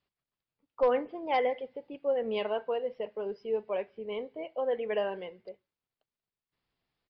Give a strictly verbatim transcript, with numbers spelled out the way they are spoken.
Cohen señala que este tipo de mierda puede ser producido por accidente o deliberadamente.